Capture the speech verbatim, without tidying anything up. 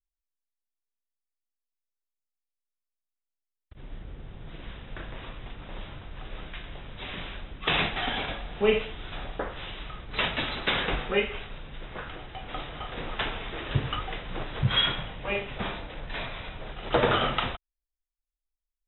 Wait. Wait. Wait.